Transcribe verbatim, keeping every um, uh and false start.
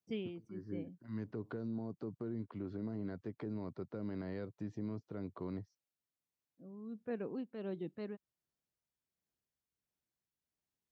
Sí, sí, Sí, sí. me toca en moto, pero incluso imagínate que en moto también hay hartísimos trancones. Uy, pero, uy, pero yo, pero